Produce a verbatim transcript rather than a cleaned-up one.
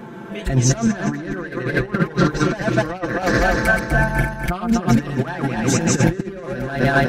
and somehow reiterated Tom's wagon since the video in my eye.